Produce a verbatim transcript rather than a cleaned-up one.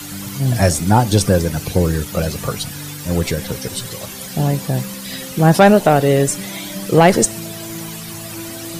mm. as not just as an employer, but as a person, and what your expectations are. I like that. My final thought is life is